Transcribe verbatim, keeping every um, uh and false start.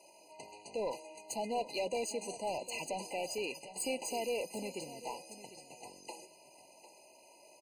또 저녁 여덟 시부터 자정까지 세 차례 보내드립니다.